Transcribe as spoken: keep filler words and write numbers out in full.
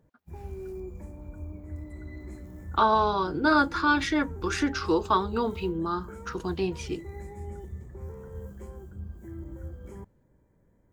哦，那它是不是厨房用品吗？厨房电器。